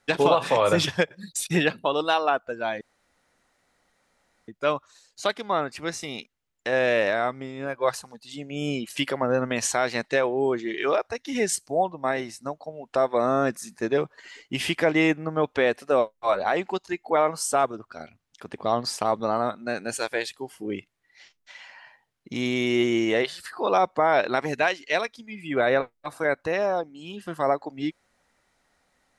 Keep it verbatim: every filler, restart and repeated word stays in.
Já Pula fa- Você fora. já, você já falou na lata já. Então, só que, mano, tipo assim, é, a menina gosta muito de mim, fica mandando mensagem até hoje. Eu até que respondo, mas não como tava antes, entendeu? E fica ali no meu pé toda hora. Aí eu encontrei com ela no sábado, cara. Encontrei com ela no sábado, lá na- na- nessa festa que eu fui. E aí a gente ficou lá, pá. Na verdade, ela que me viu. Aí ela foi até a mim, foi falar comigo.